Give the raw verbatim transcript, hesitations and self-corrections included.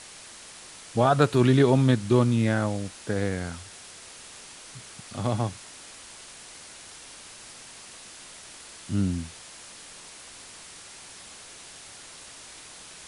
وقاعدة تقولي لي ام الدنيا وبتاع. اه. امم